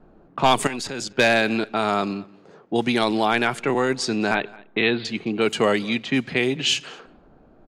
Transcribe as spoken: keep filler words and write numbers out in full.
conference has been, um, we'll be online afterwards, and that is, you can go to our YouTube page,